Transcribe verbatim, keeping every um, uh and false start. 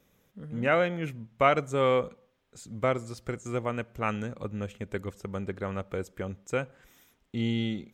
Mhm. Miałem już bardzo, bardzo sprecyzowane plany odnośnie tego, w co będę grał na P S pięć i